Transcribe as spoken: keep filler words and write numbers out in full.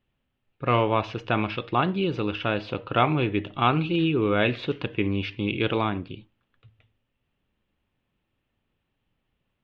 Правова система Шотландії залишається окремою від Англії, Уельсу та Північної Ірландії.